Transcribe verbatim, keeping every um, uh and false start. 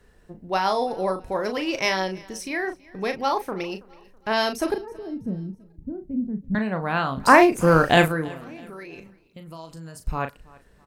well or poorly, and this year went well for me. Um, so congratulations. I feel like things are turning around I, for everyone. I agree. Involved in this podcast.